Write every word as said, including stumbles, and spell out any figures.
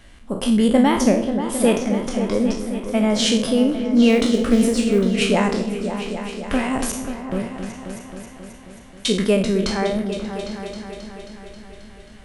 "What can be the matter?" said an attendant, and as she came near to the prince's room, she added, "Perhaps..." She began to retire.